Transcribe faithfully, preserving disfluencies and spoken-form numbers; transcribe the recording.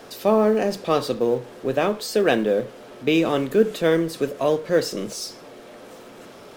As far as possible, without surrender, be on good terms with all persons.